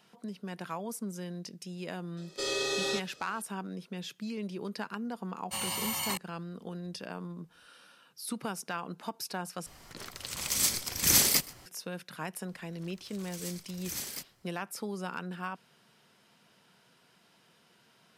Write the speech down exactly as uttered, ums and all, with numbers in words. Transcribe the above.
nicht mehr draußen sind, die ähm, nicht mehr Spaß haben, nicht mehr spielen, die unter anderem auch durch Instagram und ähm, Superstar und Popstars, was zwölf, dreizehn keine Mädchen mehr sind, die eine Latzhose anhaben.